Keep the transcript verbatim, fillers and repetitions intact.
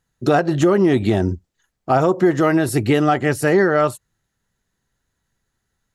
Glad to join you again. I hope you're joining us again, like I say, or else